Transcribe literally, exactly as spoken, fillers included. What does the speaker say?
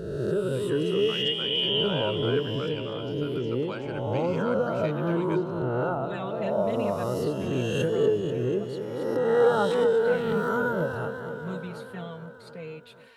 Uh, you're so nice. Thank you. I am. Hi, everybody. And uh, it's, it's a pleasure to be here. I appreciate you doing this. Well, and many of us maybe from the industry, so we're all just getting into movies, film, stage.